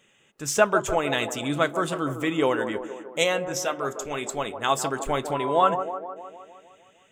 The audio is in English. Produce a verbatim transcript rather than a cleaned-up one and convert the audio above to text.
December twenty nineteen. He was my first ever video interview. And December of twenty twenty. Now December twenty twenty-one.